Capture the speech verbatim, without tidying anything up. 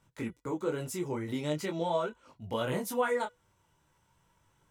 Cryptocurrency होल्डिंगाचें मोल बरेंच वाडलां.